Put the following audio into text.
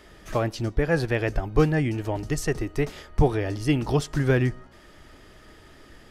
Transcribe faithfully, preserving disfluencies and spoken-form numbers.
Florentino Pérez verrait d'un bon œil une vente dès cet été pour réaliser une grosse plus-value.